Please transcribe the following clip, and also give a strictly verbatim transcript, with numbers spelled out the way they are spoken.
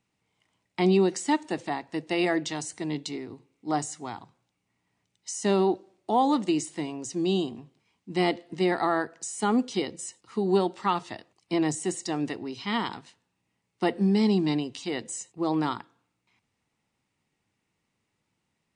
and you accept the fact that they are just going to do less well. So all of these things mean that there are some kids who will profit in a system that we have, but many, many kids will not.